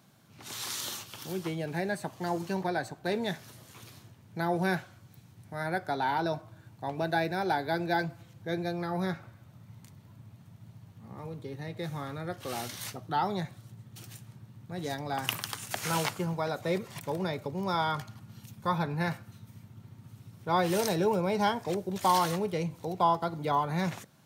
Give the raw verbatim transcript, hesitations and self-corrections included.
Quý chị nhìn thấy nó sọc nâu chứ không phải là sọc tím nha. Nâu ha. Hoa rất là lạ luôn. Còn bên đây nó là gân gân, gân gân nâu ha. Đó, quý chị thấy cái hoa nó rất là độc đáo nha. Nó dạng là nâu chứ không phải là tím. Củ này cũng uh, có hình ha. Rồi lứa này lứa mười mấy tháng, củ cũng to nha quý chị, củ to cả cùm giò này ha.